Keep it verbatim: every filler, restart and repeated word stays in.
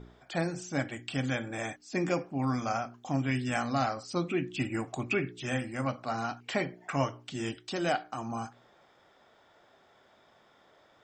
ten cent kelene Singapore la konde yan la so tu ji yo ku tu je yo ba ta tek tro ki kele ama